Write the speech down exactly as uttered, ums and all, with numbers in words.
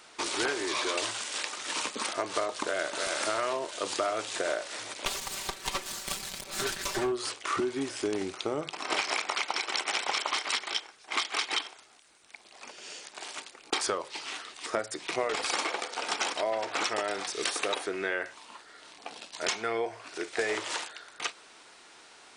There you go. How about that? How about that? Look at those pretty things, huh? So, plastic parts, all kinds of stuff in there. I know that they